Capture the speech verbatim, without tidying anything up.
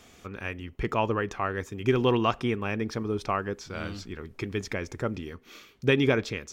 and you pick all the right targets and you get a little lucky in landing some of those targets, mm. as you know, convince guys to come to you, then you got a chance.